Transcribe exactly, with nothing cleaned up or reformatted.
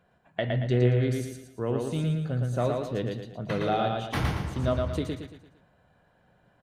At Davis, Rosen consulted on the large synoptic